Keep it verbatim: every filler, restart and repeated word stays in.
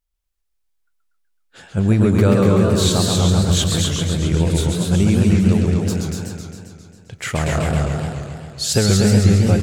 And we would go in the summer and the spring and the autumn and even in the winter to try our luck, serenaded by